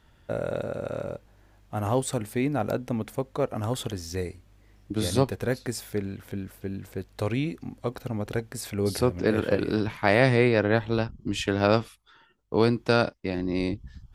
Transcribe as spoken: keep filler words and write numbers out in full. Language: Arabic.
آه انا هوصل فين على قد ما تفكر انا هوصل ازاي. يعني انت بالظبط. تركز في ال في ال في, ال في الطريق اكتر ما تركز في الوجهة من بالظبط ال- الاخر ال- يعني. الحياة هي الرحلة مش الهدف. وانت يعني